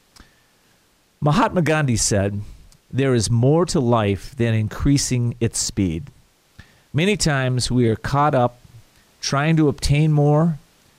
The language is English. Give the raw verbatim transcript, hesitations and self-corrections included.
Mahatma Gandhi said, "There is more to life than increasing its speed." Many times we are caught up trying to obtain more,